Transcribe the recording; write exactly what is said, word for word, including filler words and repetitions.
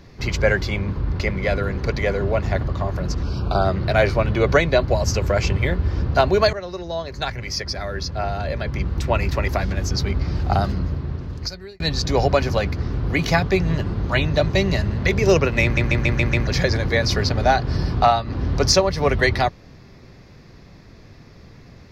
Teach Better team came together and put together one heck of a conference. Um, and I just want to do a brain dump while it's still fresh in here. Um, we might run a little long. It's not going to be six hours. Uh, it might be twenty, twenty-five minutes this week. Um, because I'm really going to just do a whole bunch of like recapping and brain dumping and maybe a little bit of name, name, name, name, name, name, which has in advance for some of that. Um, but so much of what a great conference